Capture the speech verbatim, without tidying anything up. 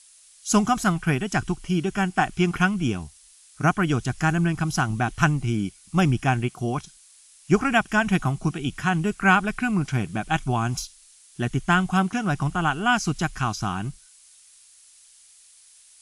ส่งคำสั่งเทรดได้จากทุกที่ด้วยการแตะเพียงครั้งเดียวรับประโยชน์จากการดำเนินคำสั่งแบบทันทีไม่มีการรีโค้ดยกระดับการเทรดของคุณไปอีกขั้นด้วยกราฟและเครื่องมือเทรดแบบ Advanced และติดตามความเคลื่อนไหวของตลาดล่าสุดจากข่าวสาร